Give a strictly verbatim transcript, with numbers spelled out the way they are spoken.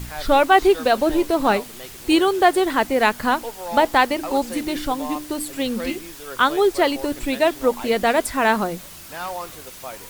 সর্বাধিক ব্যবহৃত হয় তীরন্দাজের হাতে রাখা বা তাদের কবজিতে সংযুক্ত স্ট্রিংটি আঙুল চালিত ট্রিগার প্রক্রিয়া দ্বারা ছাড়া হয়।